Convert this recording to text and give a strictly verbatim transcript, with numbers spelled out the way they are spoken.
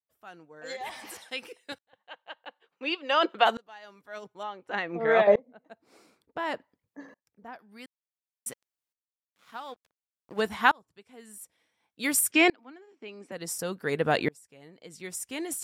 fun word. Yeah. It's like we've known about the biome for a long time, girl. Right. But that really helps with health because your skin, one of the things that is so great about your skin is your skin is